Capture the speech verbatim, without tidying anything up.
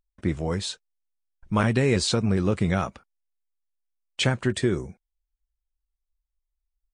Happy voice. My day is suddenly looking up. Chapter two.